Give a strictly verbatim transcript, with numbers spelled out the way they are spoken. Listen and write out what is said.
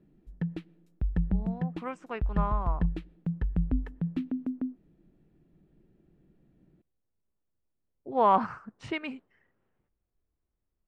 어, 그럴 수가 있구나. 우와, 취미.